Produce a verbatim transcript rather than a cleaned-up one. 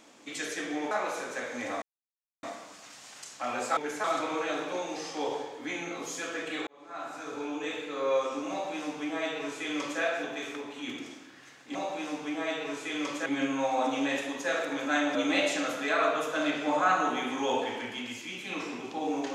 І чи з цим було сталося ця книга? Але саме говорив в тому, що він все-таки одна з головних думок, він обвиняє дуже сильно церкву тих років. І він обвиняє дуже сильно іменно німецьку церкву. Ми знаємо, Німеччина стояла досить непогано в Європі тоді, дійсно, що духовно